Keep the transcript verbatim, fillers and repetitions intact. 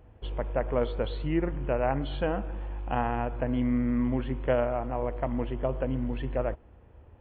espectacles de circ, de dansa, eh, tenim música, en el camp musical tenim música de